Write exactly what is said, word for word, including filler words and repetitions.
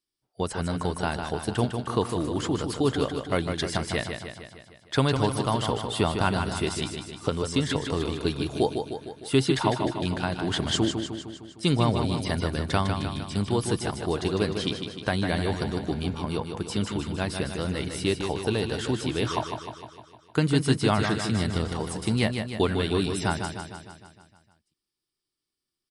我才能够在投资中克服无数的挫折而一直向前。成为投资高手需要大量的学习，很多新手都有一个疑惑：学习炒股应该读什么书？尽管我以前的文章里已经多次讲过这个问题，但依然有很多股民朋友不清楚应该选择哪些投资类的书籍为好。根据自己二十七年的投资经验，我认为有以下几